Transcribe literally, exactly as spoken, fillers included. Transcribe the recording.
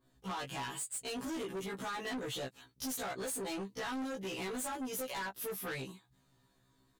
Podcasts included with your Prime membership. To start listening, download the Amazon Music app for free.